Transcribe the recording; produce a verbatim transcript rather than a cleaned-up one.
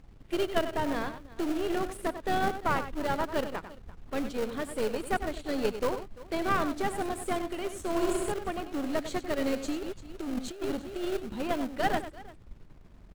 विक्री करताना तुम्ही लोक सतत पाठपुरावा करता, पण जेव्हा सेवेचा प्रश्न येतो तेव्हा आमच्या समस्यांकडे सोयीस्करपणे दुर्लक्ष करण्याची तुमची वृत्ती भयंकर असते.